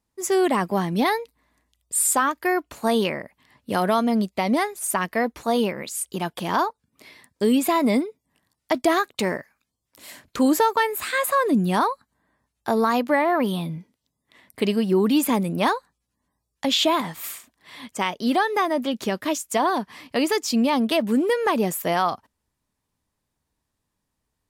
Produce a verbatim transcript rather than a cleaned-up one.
선수라고 하면 soccer player, 여러 명 있다면 soccer players 이렇게요. 의사는 a doctor, 도서관 사서는요 a librarian, 그리고 요리사는요 a chef. 자, 이런 단어들 기억하시죠? 여기서 중요한 게 묻는 말이었어요.